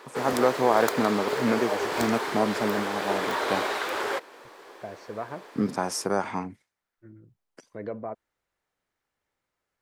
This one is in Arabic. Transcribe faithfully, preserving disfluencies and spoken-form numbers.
في لحد دلوقتي هو عارفني لما بروح النادي وبشوفه هناك بنقعد نسلم على بعض وبتاع. بتاع السباحة. بتاع السباحة. مم. احنا جنب بعض